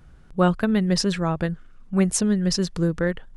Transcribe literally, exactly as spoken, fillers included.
Welcome and Missus Robin, Winsome and Missus Bluebird,